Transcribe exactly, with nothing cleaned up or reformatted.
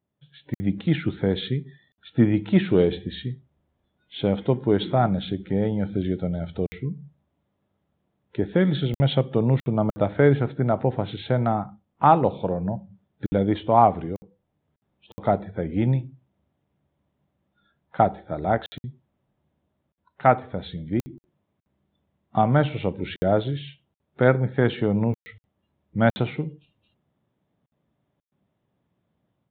στη δική σου θέση, στη δική σου αίσθηση, σε αυτό που αισθάνεσαι και ένιωθες για τον εαυτό σου και θέλησες μέσα από το νου σου να μεταφέρεις αυτή την απόφαση σε ένα άλλο χρόνο, δηλαδή στο αύριο, στο κάτι θα γίνει, κάτι θα αλλάξει, κάτι θα συμβεί, αμέσως απουσιάζεις, παίρνει θέση ο νους μέσα σου